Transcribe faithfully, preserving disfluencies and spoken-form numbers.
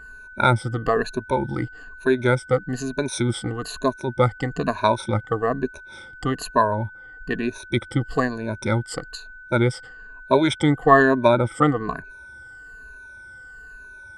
answered the barrister boldly, for he guessed that Missus Bensusan would scuttle back into the house like a rabbit to its burrow did he speak too plainly at the outset. That is, I wish to inquire about a friend of mine.